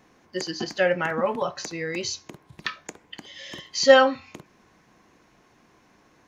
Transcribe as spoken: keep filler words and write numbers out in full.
this is the start of my Roblox series. So